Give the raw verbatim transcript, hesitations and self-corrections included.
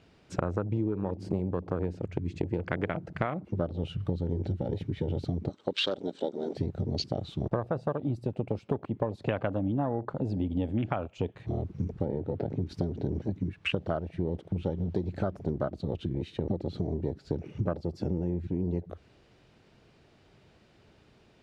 Zabiły mocniej, bo to jest oczywiście wielka gratka. Bardzo szybko zorientowaliśmy się, że są to obszerne fragmenty ikonostasu. Profesor Instytutu Sztuki Polskiej Akademii Nauk Zbigniew Michalczyk. No, po jego takim wstępnym jakimś przetarciu, odkurzeniu, delikatnym bardzo oczywiście, bo to są obiekty bardzo cenne i nie